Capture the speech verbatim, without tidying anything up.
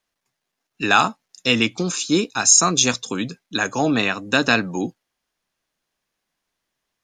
Là, elle est confiée à sainte Gertrude, la grand-mère d'Adalbaut.